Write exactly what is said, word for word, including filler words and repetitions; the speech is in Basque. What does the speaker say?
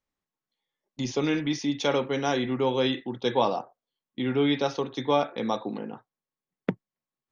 Gizonen bizi-itxaropena hirurogei urtekoa da, hirurogeita zortzikoa emakumeena.